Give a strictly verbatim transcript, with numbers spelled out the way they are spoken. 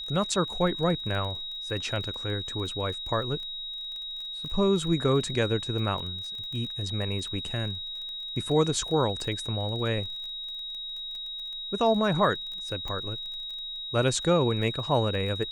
"The nuts are quite ripe now," said Chanticleer to his wife Partlet. "Suppose we go together to the mountains and eat as many as we can, before the squirrel takes them all away." "With all my heart," said Partlet. "Let us go and make a holiday of it